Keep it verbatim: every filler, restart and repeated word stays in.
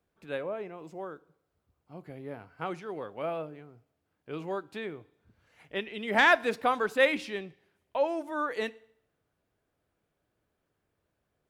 today? Well, you know, it was work. Okay, yeah. How was your work? Well, you know, it was work too. And, and you have this conversation over and